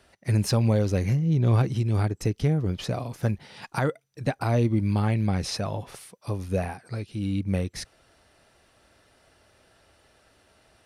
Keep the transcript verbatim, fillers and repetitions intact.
And in some way I was like, hey, you know, he knew how to take care of himself. And I, I remind myself of that. Like he makes